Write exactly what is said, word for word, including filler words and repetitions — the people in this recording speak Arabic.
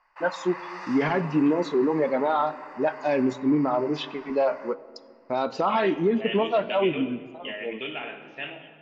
نفسه يهدي الناس ويقول لهم يا جماعه لا المسلمين ما عملوش كده و... فبصراحه يلفت يعني نظرك قوي بيدل، بصراحه يعني يعني. بيدل على التسامح